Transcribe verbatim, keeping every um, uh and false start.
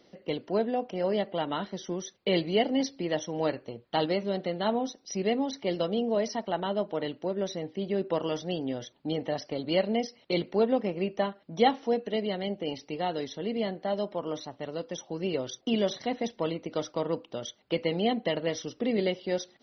que el pueblo que hoy aclama a Jesús el viernes pida su muerte. Tal vez lo entendamos si vemos que el domingo es aclamado por el pueblo sencillo y por los niños, mientras que el viernes el pueblo que grita ya fue previamente instigado y soliviantado por los sacerdotes judíos y los jefes políticos corruptos, que temían perder sus privilegios